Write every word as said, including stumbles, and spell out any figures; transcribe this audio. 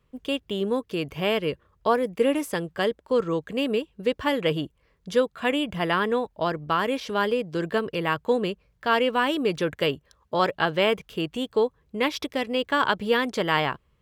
के टीमों के धैर्य और दृढ़ संकल्प को रोकने में विफल रही, जो खड़ी ढलानों और बारिश वाले दुर्गम इलाकों में कार्रवाई में जुट गई और अवैध खेती को नष्ट करने का अभियान चलाया।